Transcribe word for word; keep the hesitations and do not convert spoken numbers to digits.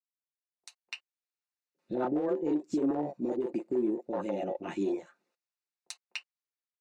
Rabuon en chiemo ma jo Kikuyu ohero ahinya.